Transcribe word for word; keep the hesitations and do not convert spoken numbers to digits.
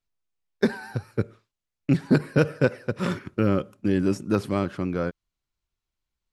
Ja, nee, das, das war schon geil.